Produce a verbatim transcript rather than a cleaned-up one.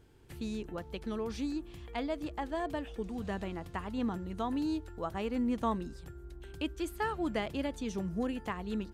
والتكنولوجي الذي أذاب الحدود بين التعليم النظامي وغير النظامي. اتساع دائرة جمهور تعليم